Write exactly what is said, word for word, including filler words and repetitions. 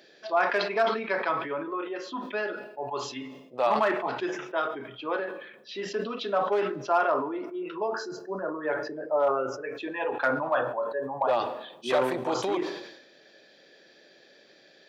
A câștigat Liga Campionilor, e super obosit, da. Nu mai poate să stea pe picioare și se duce înapoi în țara lui, în loc să spune lui acțione, uh, selecționerul că nu mai poate, nu mai da. Și ar fi putut